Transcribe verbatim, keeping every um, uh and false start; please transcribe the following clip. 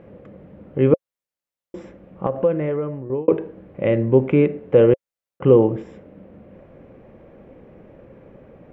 River Close, Upper Neram Road and Bukit Teresa Close.